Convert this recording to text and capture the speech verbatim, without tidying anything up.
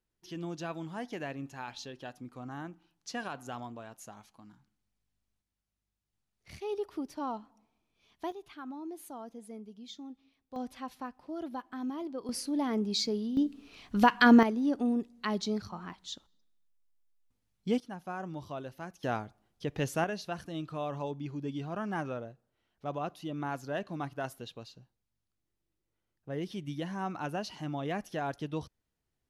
که نوجوان‌هایی که در این طرح شرکت می‌کنند چقدر زمان باید صرف کنند؟ خیلی کوتاه، ولی تمام ساعات زندگیشون با تفکر و عمل به اصول اندیشه‌ای و عملی اون عجین خواهد شد. یک نفر مخالفت کرد که پسرش وقت این کارها و بیهودگی‌ها را نداره و باید توی مزرعه کمک دستش باشه. و یکی دیگه هم ازش حمایت کرد که دختر